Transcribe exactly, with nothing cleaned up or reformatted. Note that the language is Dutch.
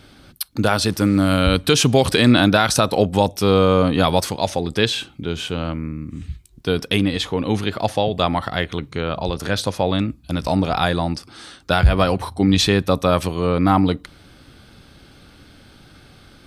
Daar zit een uh, tussenbord in en daar staat op wat, uh, ja, wat voor afval het is. Dus um, de, het ene is gewoon overig afval. Daar mag eigenlijk uh, al het restafval in. En het andere eiland, daar hebben wij op gecommuniceerd dat daar voor uh, namelijk...